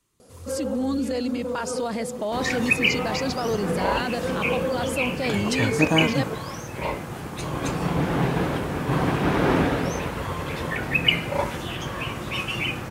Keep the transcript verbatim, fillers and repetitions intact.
Segundos ele me passou a resposta, eu me senti bastante valorizada, a população quer isso.